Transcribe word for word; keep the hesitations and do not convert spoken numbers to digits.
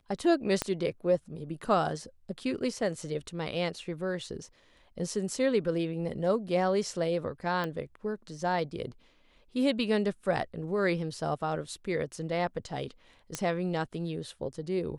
I took Mister Dick with me because, acutely sensitive to my aunt's reverses, and sincerely believing that no galley slave or convict worked as I did, he had begun to fret and worry himself out of spirits and appetite as having nothing useful to do.